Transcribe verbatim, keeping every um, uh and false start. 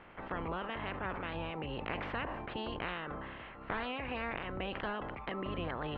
from Love and Hip Hop Miami. Accept P M. Fire hair and makeup immediately.